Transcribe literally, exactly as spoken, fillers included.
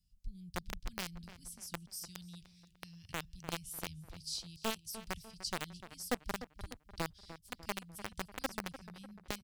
appunto proponendo queste soluzioni eh, rapide, semplici e superficiali e soprattutto focalizzate quasi unicamente